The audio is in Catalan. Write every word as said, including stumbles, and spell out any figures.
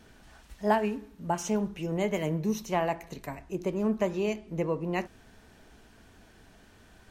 L'avi va ser un pioner de la indústria elèctrica i tenia un taller de bobinatge.